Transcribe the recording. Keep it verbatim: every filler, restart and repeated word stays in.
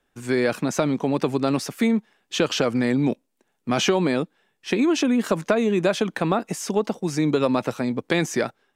והכנסה ממקומות עבודה נוספים שעכשיו נעלמו. מה שאומר שאמא שלי חוותה ירידה של כמה עשרות אחוזים ברמת החיים בפנסיה,